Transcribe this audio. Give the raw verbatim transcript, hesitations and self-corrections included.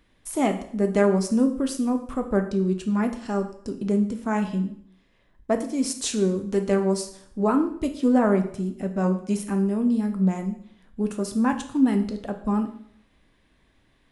said that there was no personal property which might help to identify him. But it is true that there was one peculiarity about this unknown young man which was much commented upon